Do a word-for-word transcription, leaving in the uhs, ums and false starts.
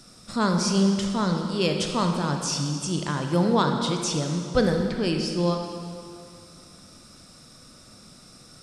创新、创业、创造奇迹啊，勇往直前，不能退缩。